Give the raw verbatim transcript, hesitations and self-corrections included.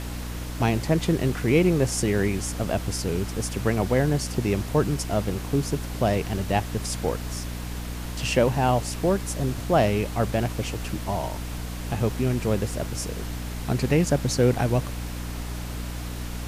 My intention in creating this series of episodes is to bring awareness to the importance of inclusive play and adaptive sports, to show how sports and play are beneficial to all. I hope you enjoy this episode. On today's episode, I welcome